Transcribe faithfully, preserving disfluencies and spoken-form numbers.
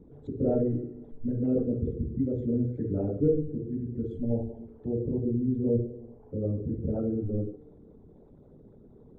se pravi mednarodna perspektiva slovenske glasbe. Kot vidite, smo to okroglo mizo uh, pripravili v